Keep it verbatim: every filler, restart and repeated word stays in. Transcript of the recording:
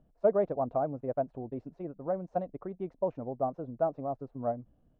So great at one time was the offence to all decency that the Roman Senate decreed the expulsion of all dancers and dancing masters from Rome.